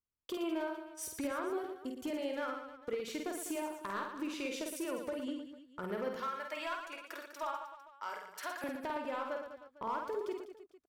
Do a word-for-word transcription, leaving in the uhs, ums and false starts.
केन स्प्यामर् इत्यनेन प्रेषितस्य आप् विशेषस्य उपरि अनवधानतया क्लिक् कृत्वा अर्धघण्टा यावत् आतङ्कित